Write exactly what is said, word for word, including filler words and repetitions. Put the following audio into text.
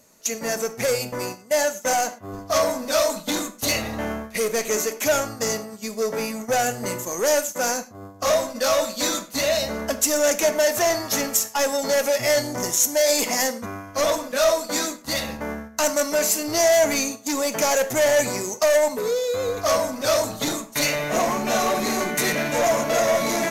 You never paid me, never. Oh no, you didn't. Payback isn't coming, you will be running forever. Oh no, you didn't. Until I get my vengeance, I will never end this mayhem. Oh no, you didn't. I'm a mercenary, you ain't got a prayer, you owe me. Oh no, you didn't. Oh no, you didn't. Oh no, you